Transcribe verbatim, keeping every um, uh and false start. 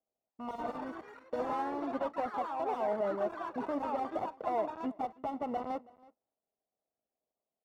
Mas eu não diria que é excepcional, velho. Inclusive, é, é, excepção também é